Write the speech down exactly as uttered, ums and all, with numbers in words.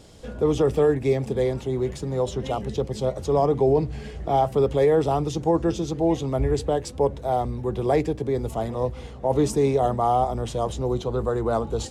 That was our third game today in three weeks in the Ulster Championship. It's a, it's a lot of going uh, for the players and the supporters, I suppose, in many respects. But um, we're delighted to be in the final. Obviously, Armagh and ourselves know each other very well at this